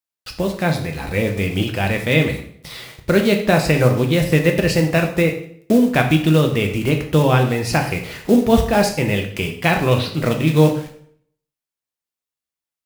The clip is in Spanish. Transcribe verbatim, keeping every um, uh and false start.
Podcast de la red de Emilcar F M. Proyecta se enorgullece de presentarte un capítulo de Directo al Mensaje, un podcast en el que Carlos Rodrigo